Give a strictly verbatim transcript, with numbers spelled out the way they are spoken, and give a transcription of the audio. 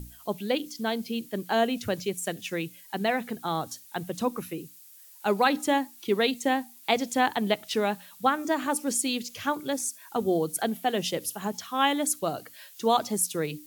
of late nineteenth and early twentieth century American art and photography. A writer, curator, editor and lecturer, Wanda has received countless awards and fellowships for her tireless work to art history